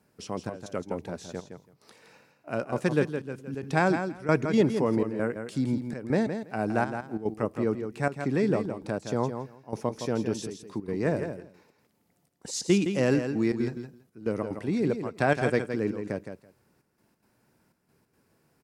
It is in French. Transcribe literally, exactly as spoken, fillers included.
pourcentage d'augmentation. Euh, en fait, le, le, le T A L produit une formulaire qui permet à l'A ou au proprio de calculer l'augmentation en fonction de ses coûts réels. Si elle ou il le remplit et le partage avec les locataires.